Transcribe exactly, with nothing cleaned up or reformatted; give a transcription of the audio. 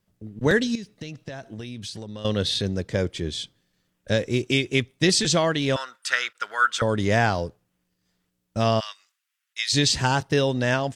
Where do you think that leaves Lemonis and the coaches? Uh, if, if this is already on tape, the word's already out, um, is this Highfield now